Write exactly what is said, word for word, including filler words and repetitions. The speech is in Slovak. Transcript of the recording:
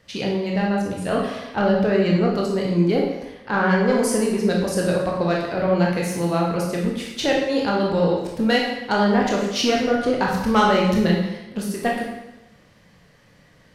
či ani nedáva zmysel, ale to je jedno, to sme inde. A nemuseli by sme po sebe opakovať rovnaké slova, proste buď v černi alebo v tme, ale na čo v čiernote a v tmavej tme. Proste tak